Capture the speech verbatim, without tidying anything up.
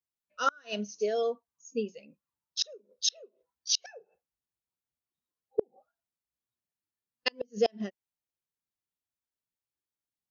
I am still sneezing. Choo, choo, choo. And Missus M has